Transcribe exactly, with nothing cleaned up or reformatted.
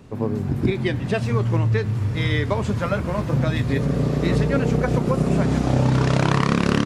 Cristian, ya sigo con usted. Eh, vamos a charlar con otros cadetes. Eh, señor, en su caso, ¿cuántos años?